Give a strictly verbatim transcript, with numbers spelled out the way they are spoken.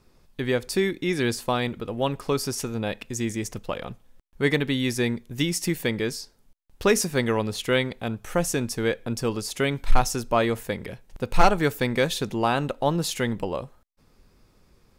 If you have two, either is fine, but the one closest to the neck is easiest to play on. We're going to be using these two fingers. Place a finger on the string and press into it until the string passes by your finger. The pad of your finger should land on the string below.